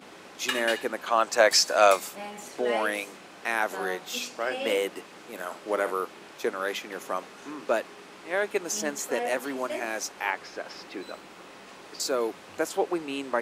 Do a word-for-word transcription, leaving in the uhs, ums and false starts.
generic in the context of boring, average, right. mid, you know, whatever generation you're from, mm. but generic in the sense that everyone has access to them. So that's what we mean by